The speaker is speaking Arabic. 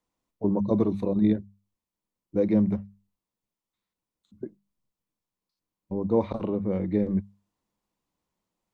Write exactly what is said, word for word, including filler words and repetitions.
والمقابر الفرعونيه. لا جامده. هو الجو حر جامد.